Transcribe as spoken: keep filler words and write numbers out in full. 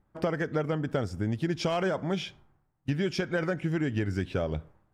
hareketlerden bir tanesi de. Nick'ini Çağrı yapmış. Gidiyor chatlerden küfür yiyor gerizekalı.